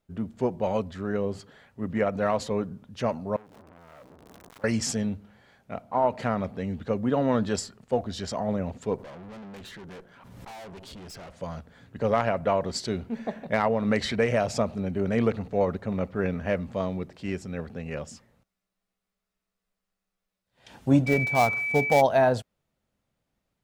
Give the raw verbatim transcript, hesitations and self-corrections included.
do football drills. We'd be out there also jump rope, racing, uh, all kind of things, because we don't want to just focus just only on football. We want to make sure that all the kids have fun, because I have daughters too, and I want to make sure they have something to do, and they're looking forward to coming up here and having fun with the kids and everything else. We did talk football as